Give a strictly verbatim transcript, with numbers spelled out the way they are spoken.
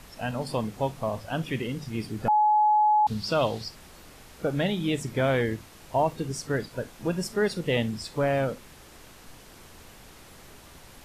and also on the podcast and through the interviews we've done themselves. But many years ago, after the Spirits, but when the Spirits Within, Square